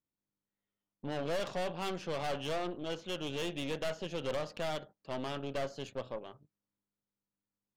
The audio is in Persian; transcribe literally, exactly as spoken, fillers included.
موقع خواب هم شوهرجان مثل روزای دیگه دستشو دراز کرد تا من رو دستش بخوابم.